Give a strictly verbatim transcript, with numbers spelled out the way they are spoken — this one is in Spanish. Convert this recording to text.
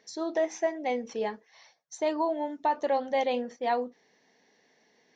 su descendencia según un patrón de herencia autosómico.